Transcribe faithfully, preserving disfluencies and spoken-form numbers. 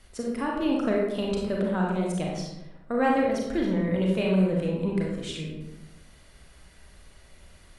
So the copying clerk came to Copenhagen as guest, or rather as prisoner in a family living in Goethe Street.